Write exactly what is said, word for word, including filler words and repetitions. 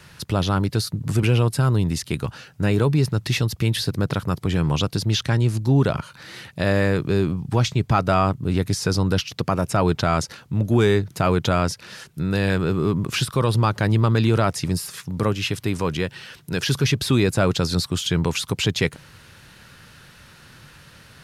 z plażami, to jest wybrzeże Oceanu Indyjskiego. Nairobi jest na tysiąc pięćset metrach nad poziomem morza, to jest mieszkanie w górach. E, właśnie pada, jak jest sezon deszczu, to pada cały czas, mgły cały czas, e, wszystko rozmaka, nie ma melioracji, więc brodzi się w tej wodzie. Wszystko się psuje cały czas, w związku z czym, bo wszystko przecieka.